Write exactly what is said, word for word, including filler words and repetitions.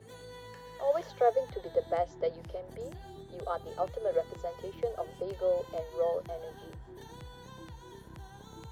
Always striving to be the best that you can be, you are the ultimate representation of vigor and raw energy.